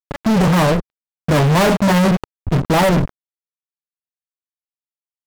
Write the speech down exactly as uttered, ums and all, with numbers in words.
to the house, the white knight replied,